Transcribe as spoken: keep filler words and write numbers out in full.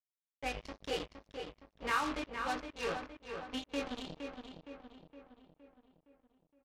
Set K. Now that you are here, we can leave.